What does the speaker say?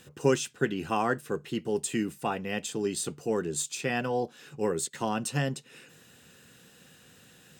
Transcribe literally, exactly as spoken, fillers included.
push pretty hard for people to financially support his channel or his content.